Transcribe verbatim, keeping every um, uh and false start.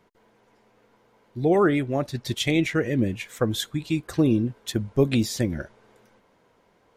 Laurie wanted to change her image from squeaky clean to boogie singer.